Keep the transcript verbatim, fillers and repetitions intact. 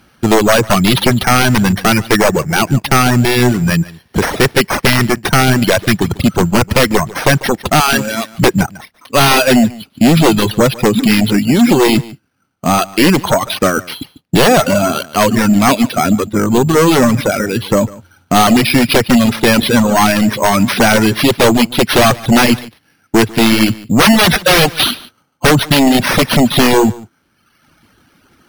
their life on Eastern Time and then trying to figure out what Mountain Time is, and then Pacific Standard Time. You got to think of the people in Winnipeg are on Central Time. Yeah. But no. Uh, and usually those West Coast games are usually uh, eight o'clock starts. Yeah, uh, out here in Mountain Time, but they're a little bit earlier on Saturday. So uh, make sure you're checking on the Stamps and the Lions on Saturday. The C F L week kicks off tonight with the winless Elks hosting the six and two